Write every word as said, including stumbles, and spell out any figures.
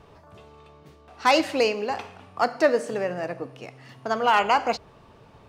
High ഫ്ലെയിമിൽ ഒറ്റ whistle വരുന്നവരെ കുക്ക് ചെയ്യുക. അപ്പോൾ നമ്മൾ അട